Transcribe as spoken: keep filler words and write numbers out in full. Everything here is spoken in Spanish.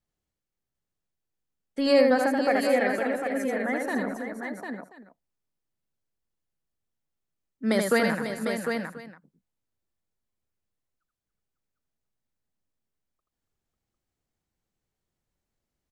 Sí, es bastante parecida, ¿recuerdas que se llama esa? No. Me suena, me suena.